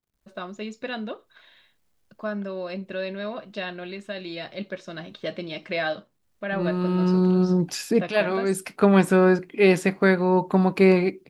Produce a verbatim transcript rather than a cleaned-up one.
Estábamos ahí esperando. Cuando entró de nuevo, ya no le salía el personaje que ya tenía creado para jugar con nosotros. Mm, sí, ¿Te claro, es acuerdas? que como eso, es- ese juego como que